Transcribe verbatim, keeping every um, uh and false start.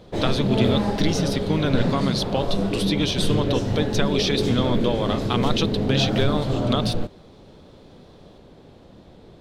Тази година трийсет секунден рекламен спот достигаше сумата от пет цяло и шест милиона долара, а матчът беше гледан от над